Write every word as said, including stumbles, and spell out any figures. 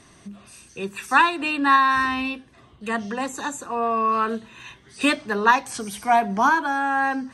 It's Friday night. God bless us all. Hit the like, subscribe button.